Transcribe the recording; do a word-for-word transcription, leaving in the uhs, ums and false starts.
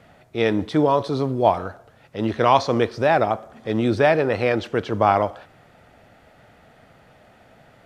in two ounces of water, and you can also mix that up and use that in a hand spritzer bottle.